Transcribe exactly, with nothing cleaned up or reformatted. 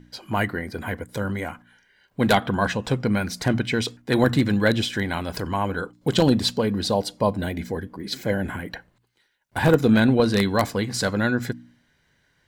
migraines, and hypothermia. When Doctor Marshall took the men's temperatures, they weren't even registering on the thermometer, which only displayed results above ninety-four degrees Fahrenheit. Ahead of the men was a roughly seven hundred fifty